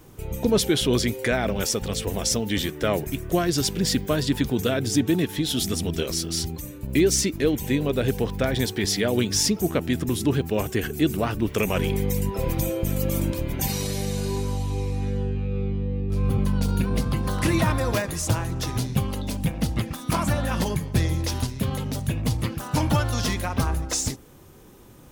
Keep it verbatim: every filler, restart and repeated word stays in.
Como as pessoas encaram essa transformação digital e quais as principais dificuldades e benefícios das mudanças? Esse é o tema da reportagem especial em cinco capítulos do repórter Eduardo Tramarim. Criar meu website, fazer minha homepage, com quantos gigabytes?